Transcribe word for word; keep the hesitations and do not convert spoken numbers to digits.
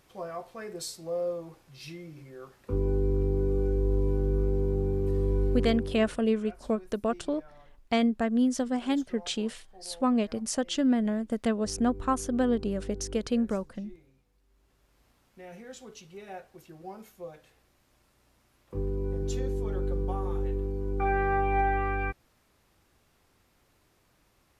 play. I'll play the slow G here. We then carefully recorked the bottle and, by means of a handkerchief, swung it in such a manner that there was no possibility of its getting broken. Now here's what you get with your one foot and two footer combined.